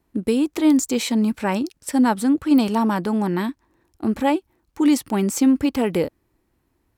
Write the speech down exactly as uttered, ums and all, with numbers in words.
बे ट्रेन स्टेशननिफ्राय सोनाबजों फैनाय लामा दङना, ओमफ्राय पुलिस पइन्टसिम फैथारदो।